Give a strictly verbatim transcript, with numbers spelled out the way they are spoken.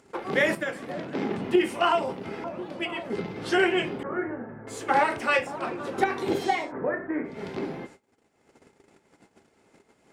Wer ist das? Die Frau mit dem schönen grünen Smaragdhalsband. Jackie Flynn.